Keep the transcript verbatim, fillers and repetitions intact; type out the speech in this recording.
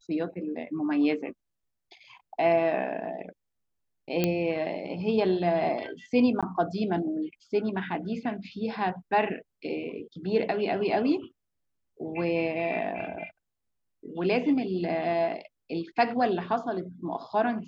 الشخصيات المميزة دي. آه آه هي السينما قديما والسينما حديثا فيها فرق آه كبير قوي قوي قوي، ولازم الفجوة اللي حصلت مؤخرا